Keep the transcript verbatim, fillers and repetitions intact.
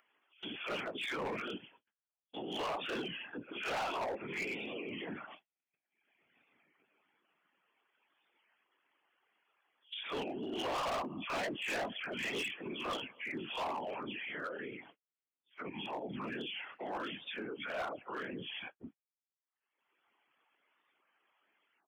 such your loving thou me. So love by definition must be voluntary. The moment is forced to evaporate.